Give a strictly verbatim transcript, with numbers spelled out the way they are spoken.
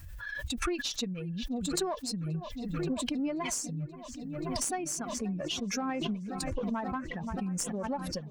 to preach to me, or to talk to me, or to give me a lesson, to say something that shall drive me to put my back up against Lord Lufton.